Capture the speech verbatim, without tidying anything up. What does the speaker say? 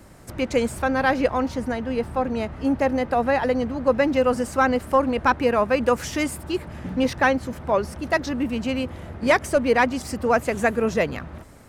Bezpieczeństwa. Na razie on się znajduje w formie internetowej, ale niedługo będzie rozesłany w formie papierowej do wszystkich mieszkańców Polski, tak żeby wiedzieli, jak sobie radzić w sytuacjach zagrożenia.